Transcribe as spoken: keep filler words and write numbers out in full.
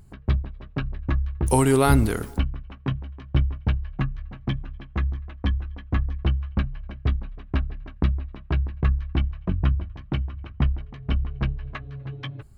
Audiolander.